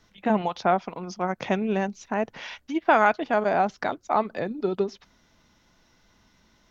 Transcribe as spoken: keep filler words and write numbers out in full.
Schwiegermutter von unserer Kennenlernzeit. Die verrate ich aber erst ganz am Ende des